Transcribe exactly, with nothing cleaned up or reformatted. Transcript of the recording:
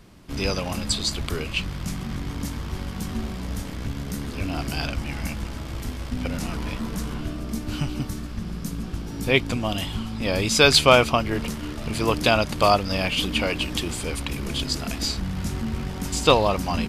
The other one, it's just a bridge. They're not mad at me, right? Better not be. Take the money. Yeah, he says five hundred, but if you look down at the bottom, they actually charge you two fifty, which is nice. It's still a lot of money,